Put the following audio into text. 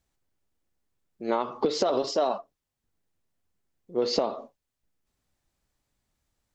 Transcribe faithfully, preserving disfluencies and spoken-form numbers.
ना, गुस्सा गुस्सा। गुस्सा।